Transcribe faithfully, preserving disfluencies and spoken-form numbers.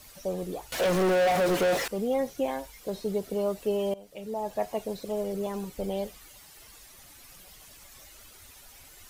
seguridad. Es una rica experiencia, entonces yo creo que es la carta que nosotros deberíamos tener